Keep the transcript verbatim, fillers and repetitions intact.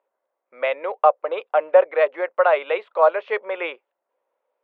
ਮੈਨੂੰ ਆਪਣੀ under graduate ਪੜ੍ਹਾਈ ਲਈ ਸਕਾਲਰਸ਼ਿਪ ਮਿਲੀ।